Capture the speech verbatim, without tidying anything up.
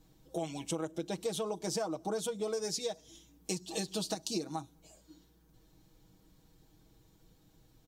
con mucho respeto. Es que eso es lo que se habla. Por eso yo le decía, esto, esto está aquí, hermano.